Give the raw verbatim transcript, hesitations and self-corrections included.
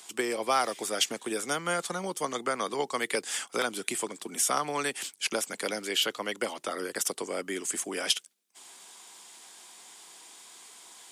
B a várakozás meg, hogy ez nem mehet, hanem ott vannak benne a dolgok, amiket az elemzők ki fognak tudni számolni, és lesznek elemzések, amik behatárolják ezt a további lufi fújást.